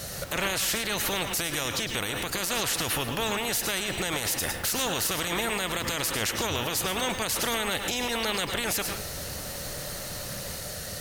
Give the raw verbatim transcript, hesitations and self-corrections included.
Расширил функции голкипера и показал, что футбол не стоит на месте. К слову, современная вратарская школа в основном построена именно на принцип